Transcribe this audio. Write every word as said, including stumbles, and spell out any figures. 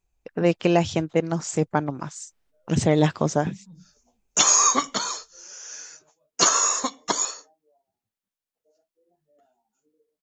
de que la gente no sepa nomás hacer las cosas.